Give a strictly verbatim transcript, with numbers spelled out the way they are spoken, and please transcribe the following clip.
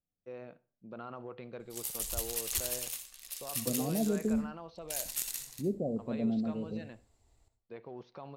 बनाना boating करके कुछ होता है, वो होता है। तो आपको जो बनाना एंजॉय बोटिंग करना है ना वो सब है। ये क्या हाँ होता है भाई, बनाना उसका मुझे बोटिंग? ना, देखो उसका